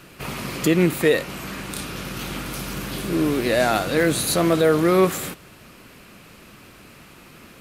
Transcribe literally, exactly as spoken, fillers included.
Didn't fit. Ooh, yeah, there's some of their roof.